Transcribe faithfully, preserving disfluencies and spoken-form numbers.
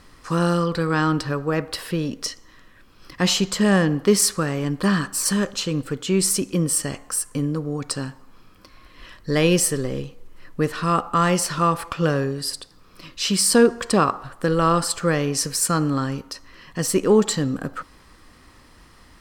whirled around her webbed feet as she turned this way and that, searching for juicy insects in the water. Lazily, with her eyes half closed, she soaked up the last rays of sunlight as the autumn approached.